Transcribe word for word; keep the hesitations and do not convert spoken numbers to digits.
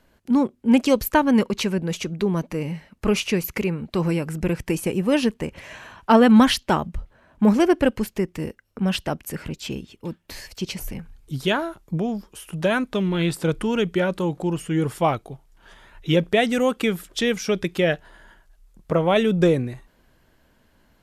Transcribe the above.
Ну, не ті обставини, очевидно, щоб думати про щось, крім того, як зберегтися і вижити, але масштаб. Могли ви припустити масштаб цих речей от в ті часи? Я був студентом магістратури п'ятого курсу юрфаку. Я п'ять років вчив, що таке права людини.